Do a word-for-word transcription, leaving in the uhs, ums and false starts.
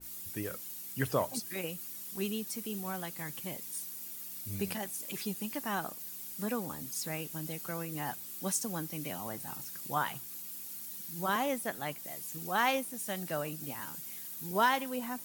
Thea, your thoughts? I agree. We need to be more like our kids. Mm. Because if you think about little ones, right, when they're growing up, what's the one thing they always ask? Why? Why is it like this? Why is the sun going down? Why do we have